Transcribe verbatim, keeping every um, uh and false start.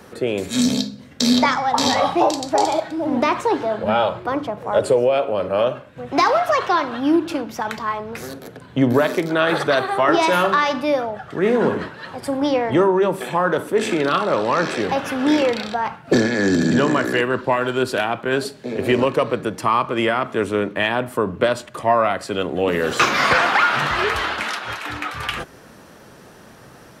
thirteen. That one's my favorite. That's like a wow. bunch of farts. That's a wet one, huh? That one's like on YouTube sometimes. You recognize that fart yes, sound? Yes, I do. Really? It's weird. You're a real fart aficionado, aren't you? It's weird, but... You know what my favorite part of this app is? If you look up at the top of the app, there's an ad for best car accident lawyers.